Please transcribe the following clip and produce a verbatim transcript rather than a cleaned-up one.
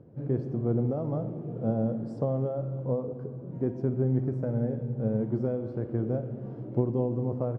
Geçti bölümde ama e, sonra o geçirdiğim iki seneyi e, güzel bir şekilde burada olduğumu fark